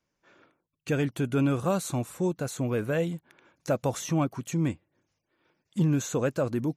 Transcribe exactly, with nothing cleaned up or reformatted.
car il te donnera sans faute à son réveil ta portion accoutumée. Il ne saurait tarder beaucoup.